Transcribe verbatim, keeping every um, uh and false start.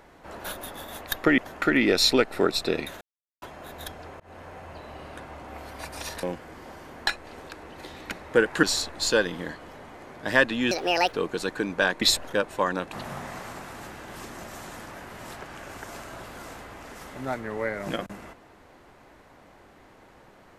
Pretty, pretty uh, slick for its day. Oh. But it's setting here. I had to use it though because I couldn't back up far enough. To... I'm not in your way at all. No.